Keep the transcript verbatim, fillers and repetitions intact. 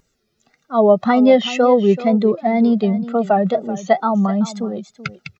Our pioneers show we can do anything provided we set our minds to it.